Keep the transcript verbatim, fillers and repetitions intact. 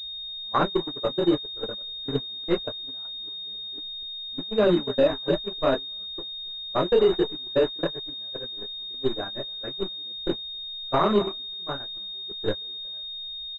மாண்புமிகு வங்கதேச பிரதமர் திருமதி ஷேக் ஹசீனா ஆகியோர் இணைந்து இந்தியாவில் உள்ள ஹல்திபாரி மற்றும் வங்கதேசத்தில் உள்ள சிலகட்டி நகரங்களுக்கு இடையேயான ரயில் இணைப்பை காணொலி உச்சி மாநாட்டின் போது திறந்து வைத்தனர்.